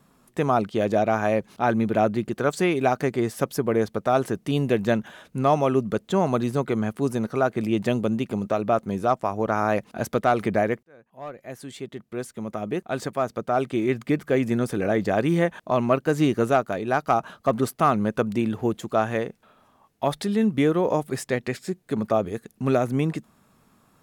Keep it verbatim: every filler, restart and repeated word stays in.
استعمال کیا جا رہا ہے۔ عالمی برادری کی طرف سے علاقے کے اس سب سے بڑے اسپتال سے تین درجن نومولود بچوں اور مریضوں کے محفوظ انخلاء کے لیے جنگ بندی کے مطالبات میں اضافہ ہو رہا ہے۔ اسپتال کے ڈائریکٹر اور ایسوسیٹڈ پریس کے مطابق الشفا اسپتال کے ارد گرد کئی دنوں سے لڑائی جاری ہے اور مرکزی غزہ کا علاقہ قبرستان میں تبدیل ہو چکا ہے۔ آسٹریلین بیورو آف اسٹیٹسٹکس کے مطابق ملازمین کی